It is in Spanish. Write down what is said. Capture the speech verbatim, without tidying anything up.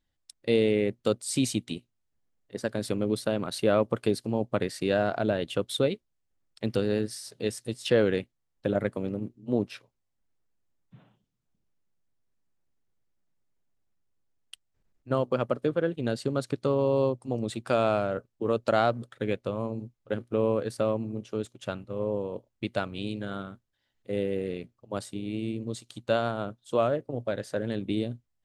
eh, Toxicity. Esa canción me gusta demasiado porque es como parecida a la de Chop Suey. Entonces es, es chévere. Te la recomiendo mucho. No, pues aparte de fuera del gimnasio, más que todo como música, puro trap, reggaetón. Por ejemplo, he estado mucho escuchando Vitamina, eh, como así musiquita suave, como para estar en el día.